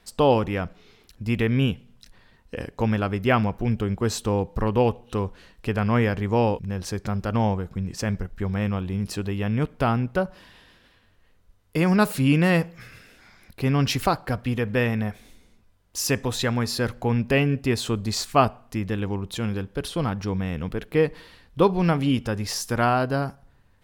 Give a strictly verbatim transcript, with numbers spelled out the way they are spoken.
storia di Rémy, eh, come la vediamo appunto in questo prodotto che da noi arrivò nel settantanove, quindi sempre più o meno all'inizio degli anni ottanta, è una fine che non ci fa capire bene se possiamo essere contenti e soddisfatti dell'evoluzione del personaggio o meno, perché dopo una vita di strada